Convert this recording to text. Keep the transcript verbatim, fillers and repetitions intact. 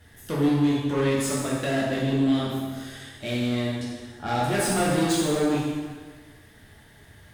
three-week break, something like that, maybe a month. And uh, I've got some ideas for what we